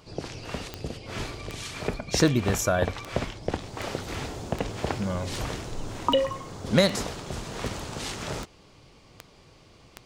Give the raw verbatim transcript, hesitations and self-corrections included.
Should be this side. No. Mint!